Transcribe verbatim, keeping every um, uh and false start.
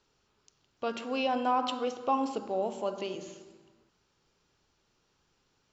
But we are not responsible for this.